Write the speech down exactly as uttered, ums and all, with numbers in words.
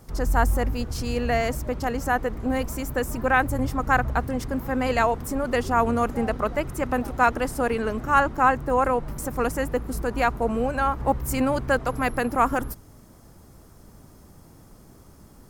C S A, serviciile specializate, nu există siguranță nici măcar atunci când femeile au obținut deja un ordin de protecție, pentru că agresorii îl încalcă, alteori se folosesc de custodia comună, obținută tocmai pentru a hărțui.